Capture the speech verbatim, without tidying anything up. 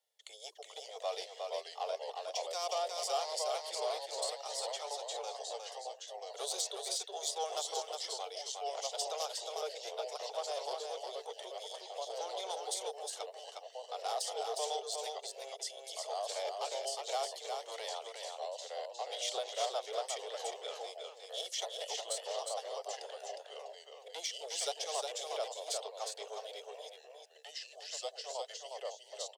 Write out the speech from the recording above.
Klíňovali, ale očekávání zvrátilo a začalo čele. Rozestupy se pozvolna prodlužovaly, až nastala chvíle, kdy natlakované vodovodní potrubí uvolnilo posloupnost a následovalo znechucející ticho, které Alice vrátilo do reality. Myšlenka na vylepšení koupelny jí však neopustila ani patrně. Když už začala vybírat místo, kam by hodili hodiny, když už začala vybírat místo,